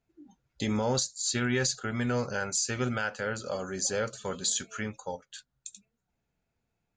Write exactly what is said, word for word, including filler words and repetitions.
The most serious criminal and civil matters are reserved for the Supreme Court.